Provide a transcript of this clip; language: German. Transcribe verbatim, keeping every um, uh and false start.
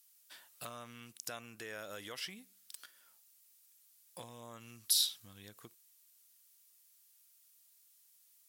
Ähm, dann der äh, Yoshi. Und Maria guckt.